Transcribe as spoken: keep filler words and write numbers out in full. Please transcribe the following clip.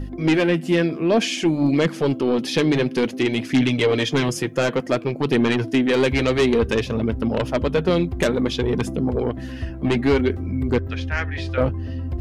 Mivel egy ilyen lassú, megfontolt, semmi nem történik feelingje van, és nagyon szép tájakat látunk, volt egy meditatív jellegén, a végére teljesen lemettem alfába, tehát olyan kellemesen éreztem magam, amíg görgött a stáblista.